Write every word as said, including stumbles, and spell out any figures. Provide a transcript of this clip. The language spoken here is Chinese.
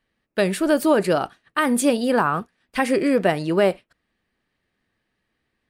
本书的作者岸见一郎，他是日本一位